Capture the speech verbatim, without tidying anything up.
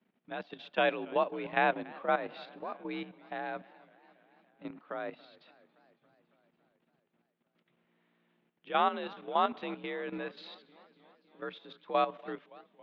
Message titled, What We Have in Christ. What We Have in Christ. John is wanting here in this verses twelve through